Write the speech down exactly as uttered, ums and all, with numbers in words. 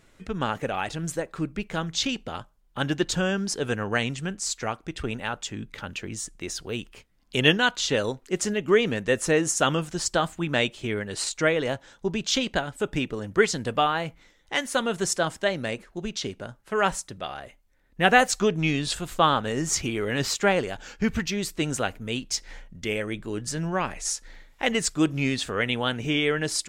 supermarket items that could become cheaper under the terms of an arrangement struck between our two countries this week. In a nutshell, it's an agreement that says some of the stuff we make here in Australia will be cheaper for people in Britain to buy, and some of the stuff they make will be cheaper for us to buy. Now that's good news for farmers here in Australia who produce things like meat, dairy goods and rice. And it's good news for anyone here in Australia